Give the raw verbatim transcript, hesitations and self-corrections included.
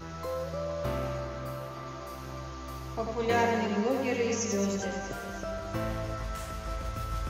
Популярные блогеры и звезды.